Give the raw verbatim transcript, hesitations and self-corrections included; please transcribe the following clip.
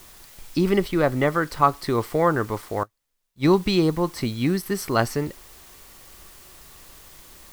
Even if you have never talked to a foreigner before, you'll be able to use this lesson